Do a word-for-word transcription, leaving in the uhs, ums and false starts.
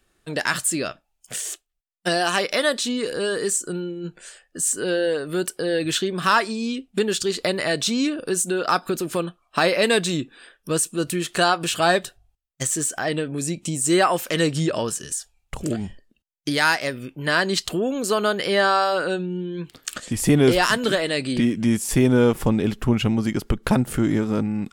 der achtziger. Äh, High Energy äh, ist ein, ist, äh, wird äh, geschrieben H I N R G, ist eine Abkürzung von High Energy, was natürlich klar beschreibt, es ist eine Musik, die sehr auf Energie aus ist. Drogen. Ja, er, na, nicht Drogen, sondern eher, ähm, die Szene eher ist, andere Energie. Die, die Szene von elektronischer Musik ist bekannt für ihren